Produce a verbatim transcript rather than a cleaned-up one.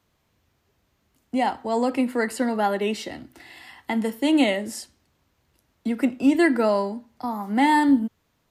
Yeah, while looking for external validation. And the thing is, you can either go, oh man,